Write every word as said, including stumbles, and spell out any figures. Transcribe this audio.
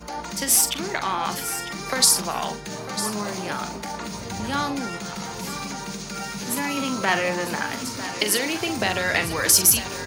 To start off, first of all, when we're young, young love. Is there anything better than that? Is there anything better and worse? You see,